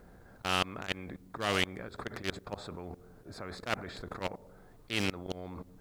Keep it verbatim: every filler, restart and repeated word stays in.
um, and growing as quickly as possible, so establish the crop in the warm